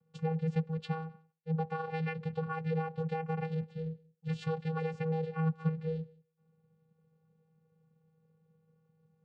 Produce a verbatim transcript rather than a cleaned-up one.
लड़की से पूछा, ये बता रहे लड़की तुम्हारी रात को क्या कर रही थी जिस शोर की वजह से मेरी आँख खुल गई।